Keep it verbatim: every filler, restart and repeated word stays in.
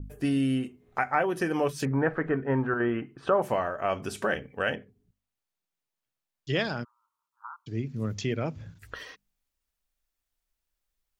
the I would say the most significant injury so far of the spring, right? Yeah. You want to tee it up?